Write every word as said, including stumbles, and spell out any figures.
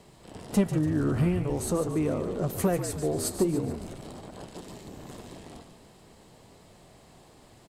temper your handle so it'll be a, a flexible steel.